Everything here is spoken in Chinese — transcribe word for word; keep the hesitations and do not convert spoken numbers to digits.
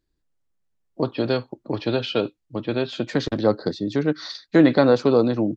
我觉得我觉得是，我觉得是确实比较可惜。就是就是你刚才说的那种